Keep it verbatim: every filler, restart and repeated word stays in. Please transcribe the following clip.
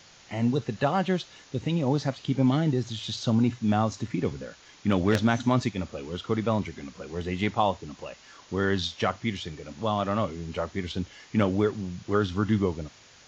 And with the Dodgers, the thing you always have to keep in mind is there's just so many mouths to feed over there. You know, where's Max Muncy going to play? Where's Cody Bellinger going to play? Where's A J Pollock going to play? Where's Jock Peterson going to? Well, I don't know. Even Jock Peterson. You know, where where's Verdugo going to